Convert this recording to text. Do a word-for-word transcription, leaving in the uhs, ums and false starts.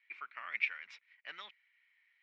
for car insurance, and they'll